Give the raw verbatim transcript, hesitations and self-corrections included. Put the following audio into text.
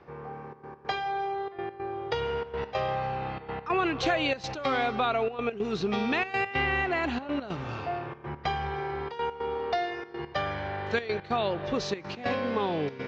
I want to tell you a story about a woman who's mad at her lover. Thing called Pussycat Moan.